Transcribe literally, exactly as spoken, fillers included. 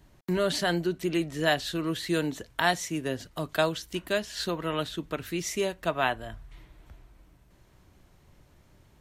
No s'han d'utilitzar solucions àcides o càustiques sobre la superfície acabada.